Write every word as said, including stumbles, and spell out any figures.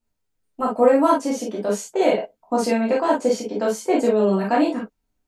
ま、これは知識として、星読みとかは知識として自分の中にた